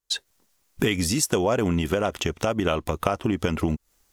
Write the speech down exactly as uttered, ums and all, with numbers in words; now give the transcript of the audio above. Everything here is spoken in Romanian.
Există oare un nivel acceptabil al păcatului pentru un